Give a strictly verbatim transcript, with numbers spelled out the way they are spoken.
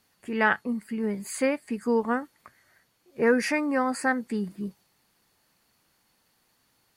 qui l'a influencé figurent Eugenio Zampighi.